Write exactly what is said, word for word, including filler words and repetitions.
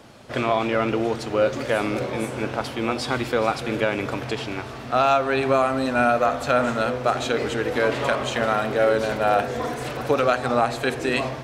A lot on your underwater work um, in, in the past few months. How do you feel that's been going in competition now? Uh, really well. I mean, uh, that turn in the back stroke was really good. Kept the string line going and uh, pulled it back in the last fifty.